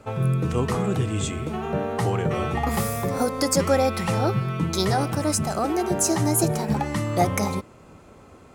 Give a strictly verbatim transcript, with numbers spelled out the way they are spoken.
ところでリジ、これはホットチョコレートよ。昨日殺した女の血を混ぜたの。わかる？